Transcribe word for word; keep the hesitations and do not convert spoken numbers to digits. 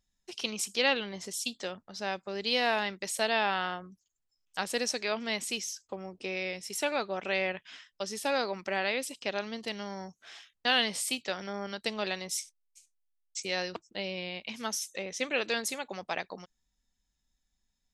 Es que ni siquiera lo necesito. O sea, podría empezar a hacer eso que vos me decís, como que si salgo a correr o si salgo a comprar, hay veces que realmente no, no lo necesito, no, no tengo la necesidad de... eh, es más, eh, siempre lo tengo encima como para comunicar.